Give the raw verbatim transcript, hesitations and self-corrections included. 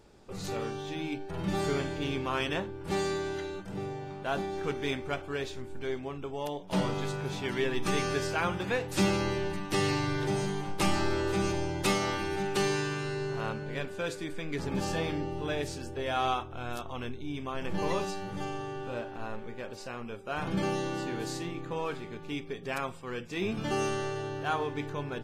So G to an E minor. That could be in preparation for doing Wonderwall, or just because you really dig the sound of it. Um, again, first two fingers in the same place as they are uh, on an E minor chord, but um, we get the sound of that. To a C chord, you could keep it down for a D. That will become a